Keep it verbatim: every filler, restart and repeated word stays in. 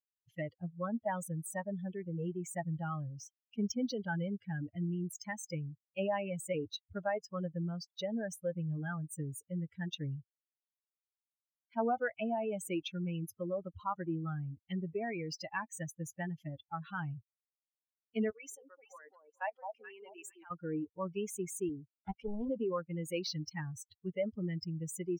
Benefit of one thousand seven hundred eighty-seven dollars. Contingent on income and means testing, A I S H provides one of the most generous living allowances in the country. However, A I S H remains below the poverty line, and the barriers to access this benefit are high. In a recent report, Vibrant Communities Calgary, or V C C, a community organization tasked with implementing the city's